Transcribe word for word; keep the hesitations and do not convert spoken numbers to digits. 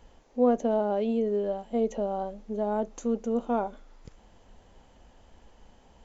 What is it that to do her?